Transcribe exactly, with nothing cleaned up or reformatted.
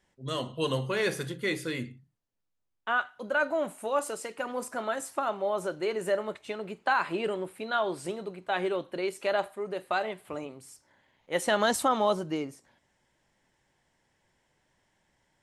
Não, pô, não conheço. De que é isso aí? Ah, o Dragon Force, eu sei que a música mais famosa deles era uma que tinha no Guitar Hero, no finalzinho do Guitar Hero três, que era Through the Fire and Flames. Essa é a mais famosa deles.